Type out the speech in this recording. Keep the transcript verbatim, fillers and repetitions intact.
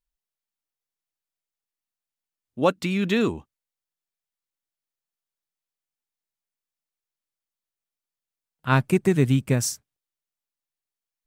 What do you do? ¿A qué te dedicas?